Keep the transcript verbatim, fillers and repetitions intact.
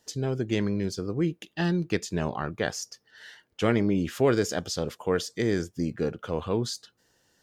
to know the gaming news of the week and get to know our guest. Joining me for this episode, of course, is the good co-host